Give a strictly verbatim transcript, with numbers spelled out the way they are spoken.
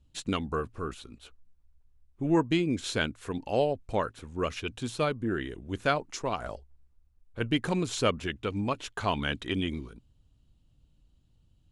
number of persons who were being sent from all parts of Russia to Siberia without trial had become a subject of much comment in England.